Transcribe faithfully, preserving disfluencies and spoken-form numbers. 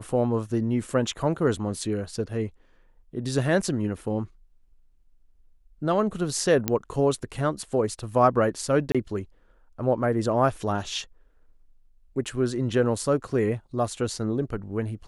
uniform of the new French conquerors, monsieur, said he. It is a handsome uniform. No one could have said what caused the Count's voice to vibrate so deeply, and what made his eye flash, which was in general so clear, lustrous, and limpid when he